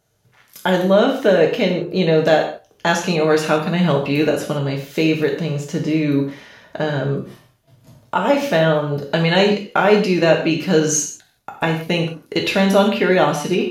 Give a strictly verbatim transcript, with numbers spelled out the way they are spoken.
I love the, can, you know, that asking yours, how can I help you? That's one of my favorite things to do. Um, I found, I mean, I, I do that because I think it turns on curiosity.